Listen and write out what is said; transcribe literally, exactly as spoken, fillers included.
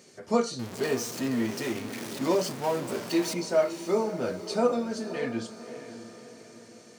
Putting this D V D, you also find the Dipsy Stars film and television industry.